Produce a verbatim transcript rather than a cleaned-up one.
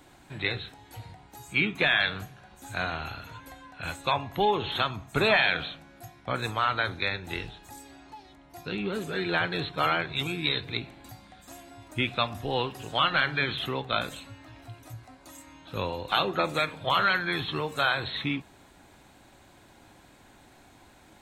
Yes, you can uh, uh, compose some prayers for the Mother Ganges. So he was very learned scholar. Immediately he composed one hundred slokas. So out of that one hundred slokas, he